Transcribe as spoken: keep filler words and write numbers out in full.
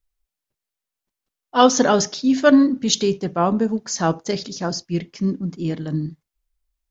Außer aus Kiefern besteht der Baumbewuchs hauptsächlich aus Birken und Erlen.